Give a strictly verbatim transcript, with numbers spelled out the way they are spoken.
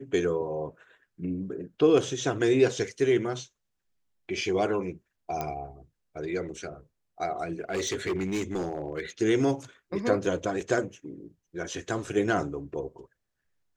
pero todas esas medidas extremas que llevaron a, a digamos, a, a, a ese feminismo extremo, uh-huh. están tratando, están, las están frenando un poco.